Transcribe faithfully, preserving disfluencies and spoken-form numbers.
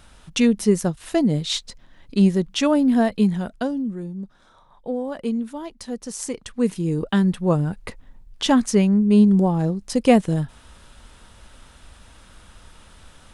duties are finished, either join her in her own room or invite her to sit with you and work, chatting meanwhile together.